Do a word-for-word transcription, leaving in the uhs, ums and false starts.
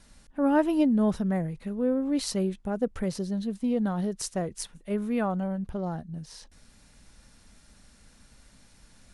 Arriving in North America, we were received by the President of the United States with every honour and politeness.